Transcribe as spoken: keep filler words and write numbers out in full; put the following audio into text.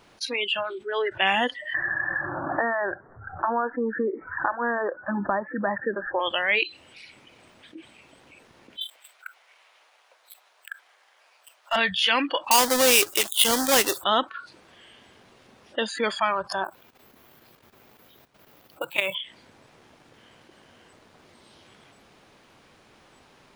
Mage on really bad, and I'm gonna see if you, I'm gonna invite you back to the fold, alright? Uh, jump all the way, jump like up, if you're fine with that. Okay.